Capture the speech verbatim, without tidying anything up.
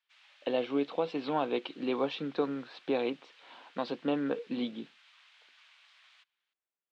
Elle a joué trois saisons avec les Washington Spirit dans cette même ligue.